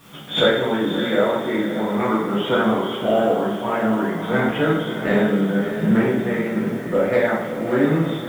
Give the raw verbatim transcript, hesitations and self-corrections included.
Secondly, reallocate one hundred percent of small refinery exemptions and maintain the half RINs.